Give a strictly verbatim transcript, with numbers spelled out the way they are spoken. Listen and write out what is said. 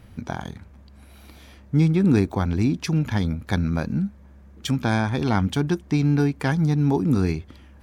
tại. Như những người quản lý trung thành, cẩn mẫn, chúng ta hãy làm cho đức tin nơi cá nhân mỗi người